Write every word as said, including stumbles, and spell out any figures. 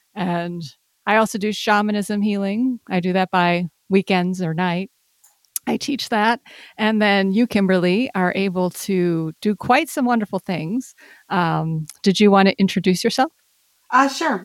And I also do shamanism healing. I do that by weekends or night. I teach that. And then you, Kimberly, are able to do quite some wonderful things. Um, did you want to introduce yourself? Uh, sure.